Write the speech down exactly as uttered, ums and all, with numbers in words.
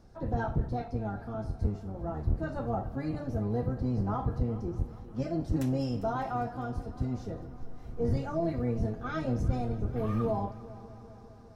About protecting our constitutional rights because of our freedoms and liberties and opportunities given to me by our Constitution is the only reason I am standing before you all